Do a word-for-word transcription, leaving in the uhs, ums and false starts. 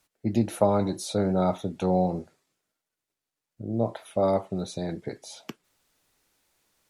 He did find it soon after dawn, not far from the sandpits.